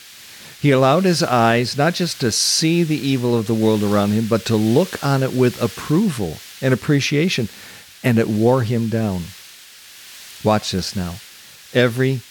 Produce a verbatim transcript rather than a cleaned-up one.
He allowed his eyes not just to see the evil of the world around him, but to look on it with approval and appreciation, and it wore him down. Watch this now. Every